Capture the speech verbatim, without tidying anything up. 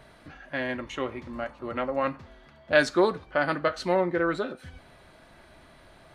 and I'm sure he can make you another one as good. Pay a hundred bucks more and get a reserve.